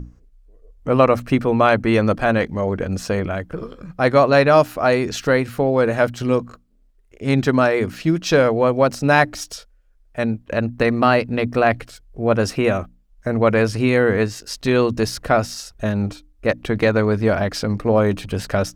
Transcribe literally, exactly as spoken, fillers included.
a lot of people might be in the panic mode and say like, I got laid off, I straightforward have to look into my future, what, what's next? And and they might neglect what is here. And what is here is still discuss and get together with your ex-employee to discuss